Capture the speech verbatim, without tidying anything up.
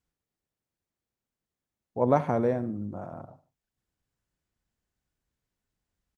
والله حاليا